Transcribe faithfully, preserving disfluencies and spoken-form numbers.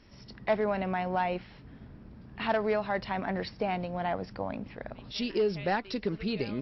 Everyone in my life had a real hard time understanding what I was going through. She is back to competing,